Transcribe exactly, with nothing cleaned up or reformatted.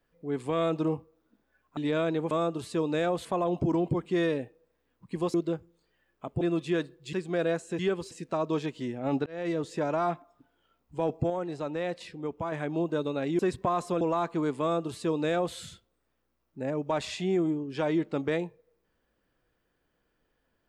o Evandro, a Eliane, o Evandro, o seu Nelson, falar um por um, porque o que você ajuda, a no dia a dia, vocês merecem ser você citado hoje aqui. A Andréia, o Ceará, o Valpones, a Nete, o meu pai, Raimundo e a dona Ilha. Vocês passam lá, que o Evandro, o seu Nelson, né, o Baixinho e o Jair também.